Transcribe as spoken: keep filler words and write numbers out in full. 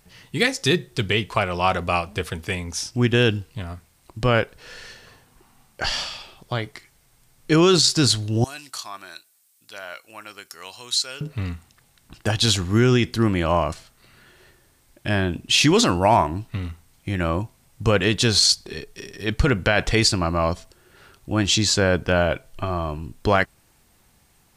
You guys did debate quite a lot about different things. We did. Yeah. But, like, it was this one comment that one of the girl hosts said mm. that just really threw me off. And she wasn't wrong, mm. you know, but it just, it, it put a bad taste in my mouth when she said that um, black